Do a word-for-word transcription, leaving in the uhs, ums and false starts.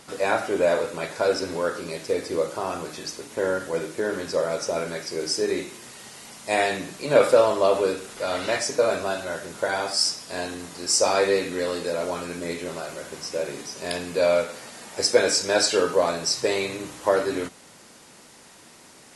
After that, with my cousin working at Teotihuacan, which is the pyramid, where the pyramids are outside of Mexico City, and, you know, fell in love with uh, Mexico and Latin American crafts, and decided really that I wanted to major in Latin American studies. And uh, I spent a semester abroad in Spain, partly to